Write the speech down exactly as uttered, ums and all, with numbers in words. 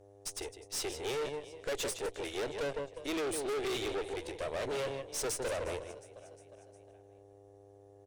сильнее, качество клиента или условия его кредитования со стороны.